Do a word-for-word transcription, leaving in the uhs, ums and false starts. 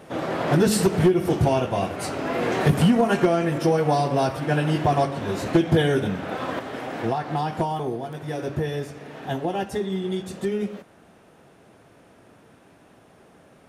And this is the beautiful part about it. If you want to go and enjoy wildlife, you're going to need binoculars, a good pair of them, like Nikon or one of the other pairs. And what I tell you you need to do,